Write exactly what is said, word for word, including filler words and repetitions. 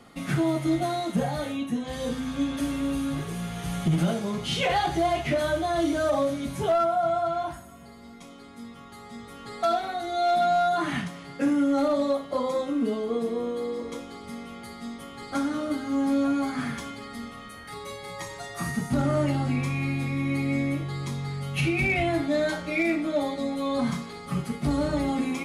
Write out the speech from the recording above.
言葉抱いてる今も消えてかないようにと、oh, oh, oh, oh, oh. 言葉より消えないもの、言葉より